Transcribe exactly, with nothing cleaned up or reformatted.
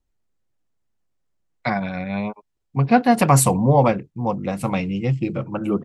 อ่ามันก็น่าจะผสมมั่วไปหมดแหละสมัยนี้ก็คือแบบมันหลุด